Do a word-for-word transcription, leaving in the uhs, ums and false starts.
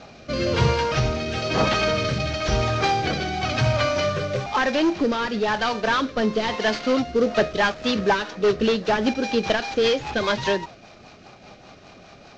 अरविंद कुमार यादव, ग्राम पंचायत रसूलपुर पचासी, ब्लॉक डोकली, गाजीपुर की तरफ से समस्त